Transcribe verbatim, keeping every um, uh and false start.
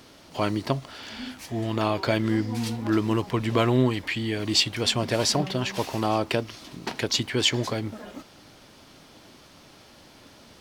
Première mi-temps, où on a quand même eu le monopole du ballon et puis euh, les situations intéressantes. Hein. Je crois qu'on a quatre, quatre situations quand même